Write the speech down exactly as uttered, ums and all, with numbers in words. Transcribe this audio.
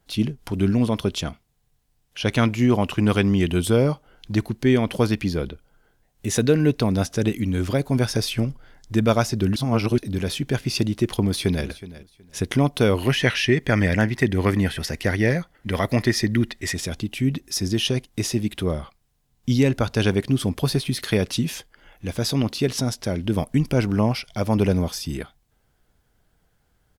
utile pour de longs entretiens. Chacun dure entre une heure et demie et deux heures, découpés en trois épisodes. Et ça donne le temps d'installer une vraie conversation, débarrassée de l'enjeu et de la superficialité promotionnelle. Cette lenteur recherchée permet à l'invité de revenir sur sa carrière, de raconter ses doutes et ses certitudes, ses échecs et ses victoires. I L partage avec nous son processus créatif, la façon dont I L s'installe devant une page blanche avant de la noircir.